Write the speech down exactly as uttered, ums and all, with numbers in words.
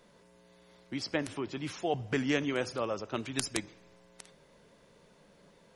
We spend virtually four billion U S dollars, a country this big.